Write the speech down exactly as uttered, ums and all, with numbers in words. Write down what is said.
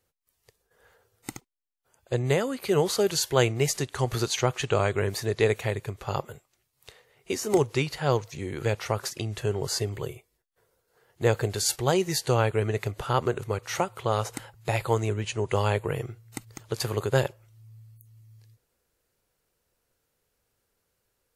And now we can also display nested composite structure diagrams in a dedicated compartment. Here's the more detailed view of our truck's internal assembly. Now I can display this diagram in a compartment of my truck class back on the original diagram. Let's have a look at that.